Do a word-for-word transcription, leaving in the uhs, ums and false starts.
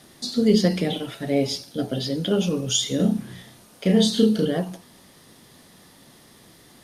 Estudis a què es refereix la present resolució queda estructurat